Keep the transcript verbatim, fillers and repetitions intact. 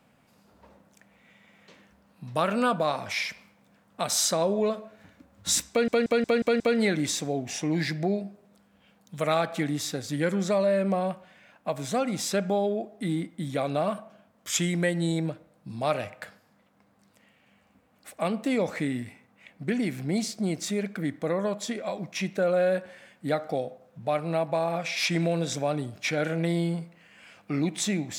Barnabáš a Saul splnili svou službu, vrátili se z Jeruzaléma a vzali sebou i Jana příjmením Marek. V Antiochii byli v místní církvi proroci a učitelé jako Barnabáš, Šimon zvaný Černý, Lucius